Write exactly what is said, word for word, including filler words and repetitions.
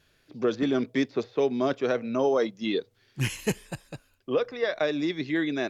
Brazilian pizza so much you have no idea. Luckily, I, I live here in a